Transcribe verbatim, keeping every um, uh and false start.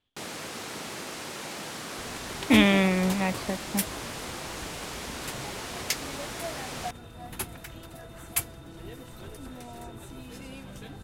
হুম, আচ্ছা আচ্ছা।